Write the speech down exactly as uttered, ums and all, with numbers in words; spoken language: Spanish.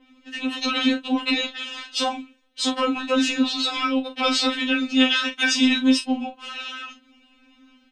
Son súper fantasiosos, algo que pasa al final del día, casi el mismo.